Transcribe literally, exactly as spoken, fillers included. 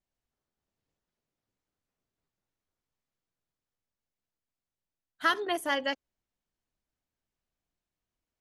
Hem mesajlaşma